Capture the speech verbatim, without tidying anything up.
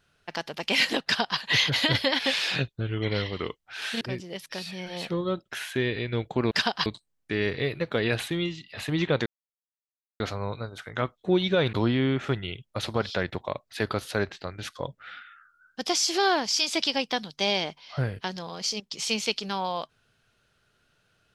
なかっただけなのかなるほど、なるほど。な感え、じですかね。小学生の頃か。って、え、なんか休みじ、休み時間というか、その、なんですかね、学校以外にどういうふうに遊ばれたりとか生活されてたんですか？私は親戚がいたので、はい。あの、親親戚の